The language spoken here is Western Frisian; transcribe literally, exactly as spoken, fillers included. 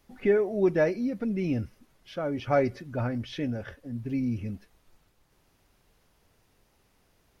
Boekje oer dy iependien, sei ús heit geheimsinnich en driigend.